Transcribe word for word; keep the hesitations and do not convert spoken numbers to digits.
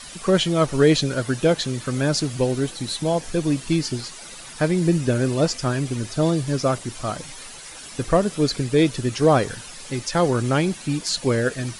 The crushing operation of reduction from massive boulders to small pibbly pieces having been done in less time than the telling has occupied. The product was conveyed to the dryer, a tower nine feet square and